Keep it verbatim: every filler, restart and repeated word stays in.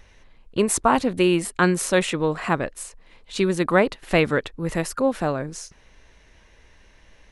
In spite of these unsociable habits, she was a great favourite with her schoolfellows.